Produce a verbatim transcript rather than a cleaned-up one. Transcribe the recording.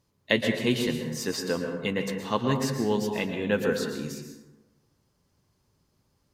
education system in its public schools and universities.